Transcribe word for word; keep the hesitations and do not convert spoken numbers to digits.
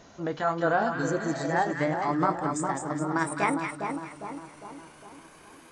mekanlara gazeteciler ve Alman polisler alınmazken